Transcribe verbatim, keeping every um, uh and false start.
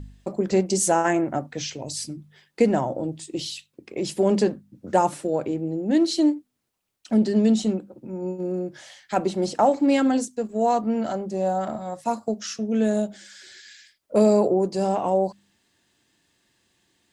Fakultät Design abgeschlossen. Genau, und ich, ich wohnte davor eben in München. Und in München mh, habe ich mich auch mehrmals beworben an der äh, Fachhochschule äh, oder auch